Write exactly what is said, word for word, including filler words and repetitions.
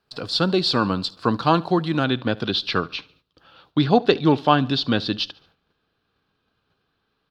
of Sunday sermons from Concord United Methodist Church. We hope that you'll find this message